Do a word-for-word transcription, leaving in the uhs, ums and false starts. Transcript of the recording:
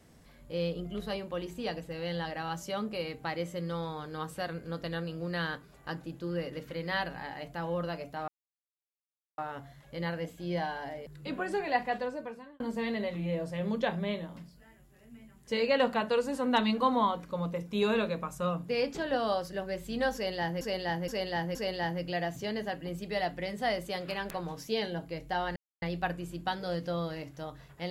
Eh, incluso hay un policía que se ve en la grabación que parece no, no hacer, no tener ninguna actitud de, de frenar a esta horda que estaba enardecida. Y por eso que las catorce personas no se ven en el video, se ven muchas menos. Se ve que los catorce son también como, como testigos de lo que pasó. De hecho, los, los vecinos en las, de, en, las de, en, las de, en las declaraciones al principio de la prensa decían que eran como cien los que estaban ahí participando de todo esto. En